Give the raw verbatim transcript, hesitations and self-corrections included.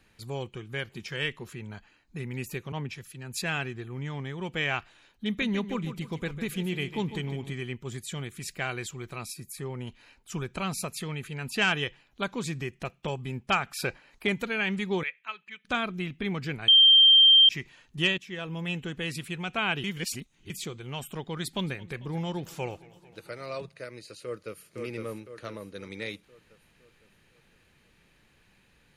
Svolto il vertice Ecofin dei ministri economici e finanziari dell'Unione Europea, l'impegno politico per definire i contenuti dell'imposizione fiscale sulle transazioni, sulle transazioni finanziarie, la cosiddetta Tobin Tax, che entrerà in vigore al più tardi il primo gennaio. Dieci al momento i paesi firmatari. Inizio del nostro corrispondente Bruno Ruffolo. The final outcome is a sort of minimum common denominator.